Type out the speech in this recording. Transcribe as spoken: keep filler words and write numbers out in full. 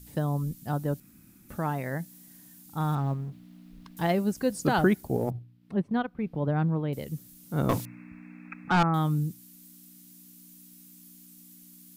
film uh, the prior. Um, I, it was good it's stuff. The prequel. It's not a prequel. They're unrelated. Oh. Um.